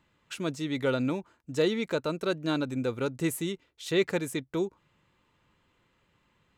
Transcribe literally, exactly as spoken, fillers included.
ಸೂಕ್ಷ್ಮಜೀವಿಗಳನ್ನು ಜೈವಿಕ ತಂತ್ರಜ್ಞಾನದಿಂದ ವೃದ್ಧಿಸಿ, ಶೇಖರಿಸಿಟ್ಟು